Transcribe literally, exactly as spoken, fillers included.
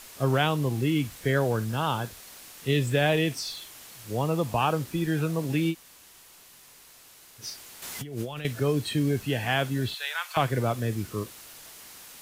around the league, fair or not, is that it's one of the bottom feeders in the league. You want to go to if you have your say, and I'm talking about maybe for